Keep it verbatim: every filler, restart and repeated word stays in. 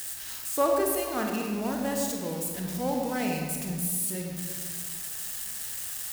Focusing on eating more vegetables and whole grains can sig-